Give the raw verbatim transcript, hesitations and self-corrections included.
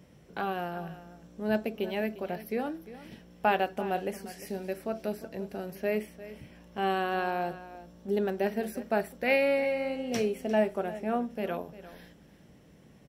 a una pequeña decoración para tomarle su sesión de fotos. Entonces uh, le mandé a hacer su pastel, le hice la decoración, pero